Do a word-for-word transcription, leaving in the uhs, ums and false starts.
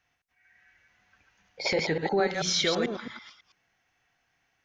Cette coalition